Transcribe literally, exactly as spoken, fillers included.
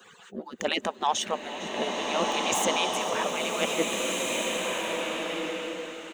وتلاتة من عشرة مليار جنيه السنة دي، وحوالي واحد